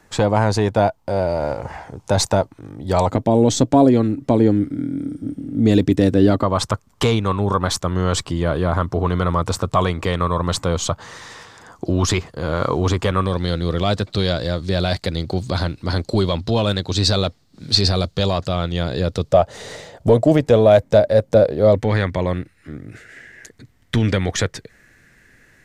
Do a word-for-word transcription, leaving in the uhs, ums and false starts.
Vähän siitä äh, tästä jalkapallossa paljon, paljon mielipiteitä jakavasta Keinonurmesta myöskin, ja, ja hän puhui nimenomaan tästä Talin Keinonurmesta, jossa uusi, äh, uusi Keinonurmi on juuri laitettu, ja, ja vielä ehkä niin kuin vähän, vähän kuivan puoleinen, kun sisällä, sisällä pelataan, ja, ja tota, voin kuvitella, että, että Joel Pohjanpalon tuntemukset